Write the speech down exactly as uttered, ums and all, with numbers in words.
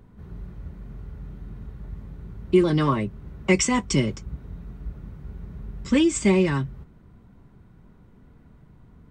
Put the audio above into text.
Illinois. Accepted. Please say a.